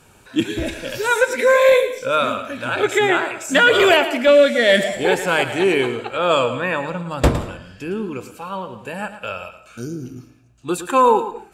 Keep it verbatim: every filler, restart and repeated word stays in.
Yeah. That was great! Oh, nice, okay, nice. Now you have to go again. Yes, I do. Oh, man, what am I gonna do to follow that up? Ooh. Let's go.